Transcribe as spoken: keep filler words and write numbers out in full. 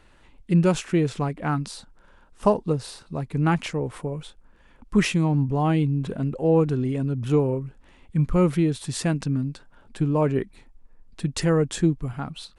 industrious like ants, thoughtless like a natural force, pushing on blind and orderly and absorbed, impervious to sentiment, to logic, to terror too perhaps.